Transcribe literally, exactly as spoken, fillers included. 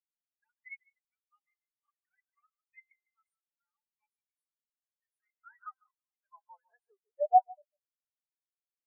together.